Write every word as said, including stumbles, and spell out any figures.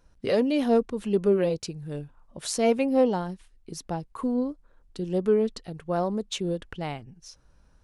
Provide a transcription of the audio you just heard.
The only hope of liberating her, of saving her life, is by cool, deliberate and well-matured plans.